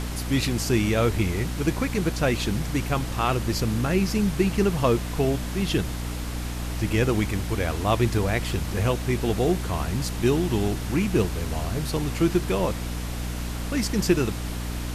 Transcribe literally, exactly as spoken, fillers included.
It's Vision C E O here with a quick invitation to become part of this amazing beacon of hope called Vision. Together we can put our love into action to help people of all kinds build or rebuild their lives on the truth of God. Please consider the